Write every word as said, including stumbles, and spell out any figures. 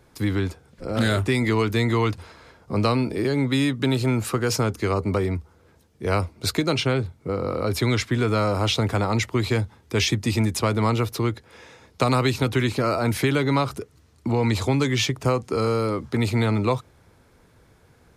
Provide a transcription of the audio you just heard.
wie wild. Äh, ja. Den geholt, den geholt. Und dann irgendwie bin ich in Vergessenheit geraten bei ihm. Ja, das geht dann schnell. Äh, als junger Spieler, da hast du dann keine Ansprüche. Der schiebt dich in die zweite Mannschaft zurück. Dann habe ich natürlich einen Fehler gemacht, wo er mich runtergeschickt hat, äh, bin ich in ein Loch.